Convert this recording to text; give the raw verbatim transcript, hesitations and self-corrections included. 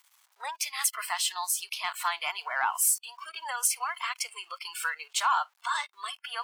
LinkedIn has professionals you can't find anywhere else, including those who aren't actively looking for a new job, but might be